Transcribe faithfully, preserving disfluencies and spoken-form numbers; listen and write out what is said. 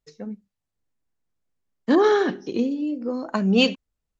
esse filme? Ah, Igor, amigo.